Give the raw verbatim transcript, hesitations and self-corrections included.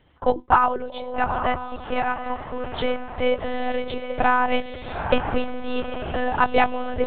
con Paolo ci siamo detti che era urgente eh, registrare e quindi eh, abbiamo